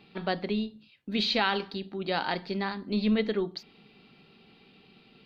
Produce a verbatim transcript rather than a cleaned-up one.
बद्री विशाल की पूजा अर्चना नियमित रूप से